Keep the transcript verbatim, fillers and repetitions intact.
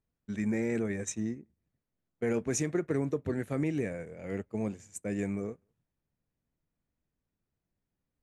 el dinero y así. Pero pues siempre pregunto por mi familia, a ver cómo les está yendo.